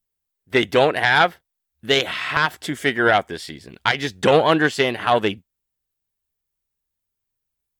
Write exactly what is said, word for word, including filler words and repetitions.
they don't have, they have to figure out this season. I just don't understand how they